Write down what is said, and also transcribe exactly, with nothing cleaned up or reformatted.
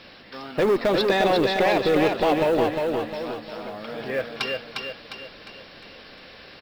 Hey, we come stand on the straps and we'll pop over. Yeah, yeah.